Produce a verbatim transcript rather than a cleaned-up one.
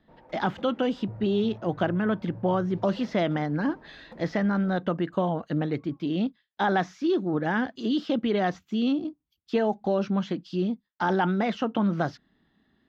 Αυτό το έχει πει ο Καρμέλο Τρυπόδη, όχι σε εμένα, σε έναν τοπικό μελετητή, αλλά σίγουρα είχε επηρεαστεί και ο κόσμος εκεί, αλλά μέσω των δασκάλων.